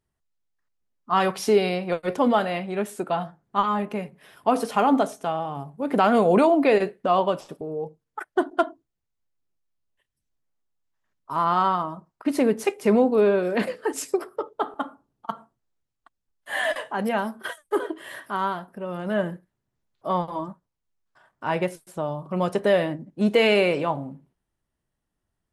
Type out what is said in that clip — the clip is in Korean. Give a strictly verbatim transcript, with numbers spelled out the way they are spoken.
아, 역시 열 턴 만에 이럴 수가. 아, 이렇게. 아, 진짜 잘한다, 진짜. 왜 이렇게 나는 어려운 게 나와가지고. 아, 그치, 그 책 제목을 해가지고. 아니야. 아, 그러면은, 어, 알겠어. 그럼 어쨌든 이 대 영.